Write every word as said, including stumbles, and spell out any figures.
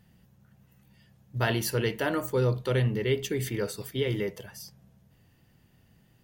Vallisoletano fue doctor en Derecho y Filosofía y Letras.